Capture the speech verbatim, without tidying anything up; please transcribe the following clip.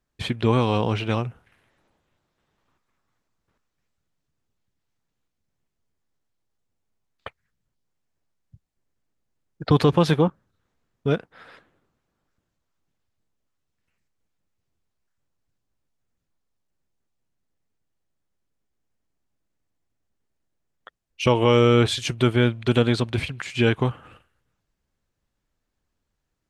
Les films d'horreur euh, en général. Et ton top un, c'est quoi? Ouais. Genre, euh, si tu me devais me donner un exemple de film, tu dirais quoi?